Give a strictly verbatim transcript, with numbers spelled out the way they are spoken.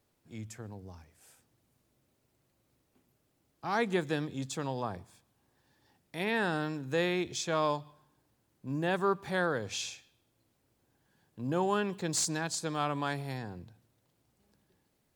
eternal life. I give them eternal life, and they shall never perish. No one can snatch them out of my hand.